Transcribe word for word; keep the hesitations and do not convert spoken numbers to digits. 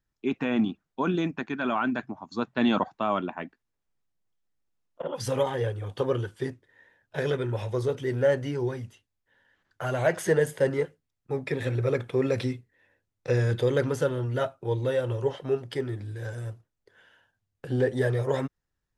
ايه تاني؟ قول لي انت كده لو عندك محافظات تانية رحتها ولا حاجة. انا بصراحه يعني يعتبر لفيت اغلب المحافظات لانها دي هوايتي، على عكس ناس تانية. ممكن خلي بالك تقول لك ايه، أه تقول لك مثلا لا والله انا اروح ممكن ال ال- يعني اروح